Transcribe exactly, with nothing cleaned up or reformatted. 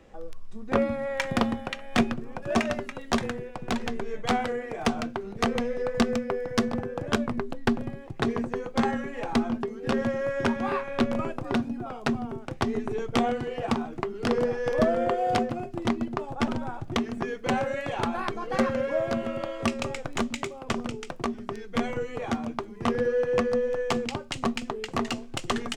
Today, today is the day, is the burial today. Is the burial today. Is the burial today. Is the burial today. Is the burial today.